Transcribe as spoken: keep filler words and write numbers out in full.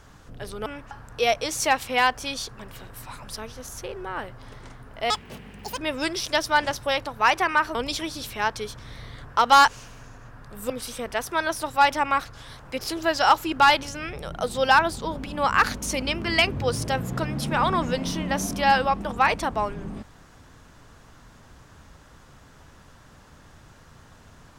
Also, er ist ja fertig. Man, warum sage ich das zehnmal? Äh, ich würde mir wünschen, dass man das Projekt noch weitermacht. Noch nicht richtig fertig. Aber bin ich sicher, dass man das noch weitermacht. Beziehungsweise auch wie bei diesem Solaris Urbino achtzehn, dem Gelenkbus. Da könnte ich mir auch noch wünschen, dass die da überhaupt noch weiterbauen.